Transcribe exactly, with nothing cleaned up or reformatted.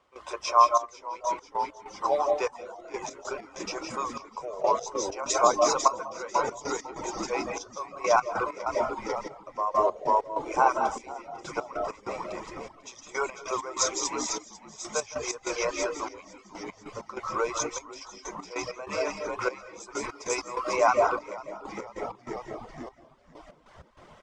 The chance of eating corn definitely is good to your food cause, just like some other grain, contains only apple above. We have to feed it to what they need it, which is during the racing season, especially at the end of the week. A good racing should contain many of the grains that contain only apple.